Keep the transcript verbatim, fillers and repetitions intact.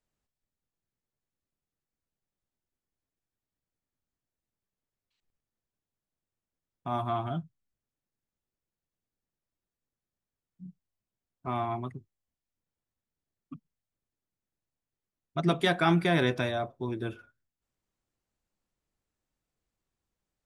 हाँ हाँ हाँ। हाँ मतलब, मतलब क्या काम क्या रहता है आपको इधर?